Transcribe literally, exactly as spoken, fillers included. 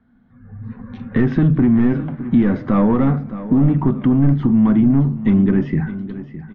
Es el primer y hasta ahora único túnel submarino en Grecia.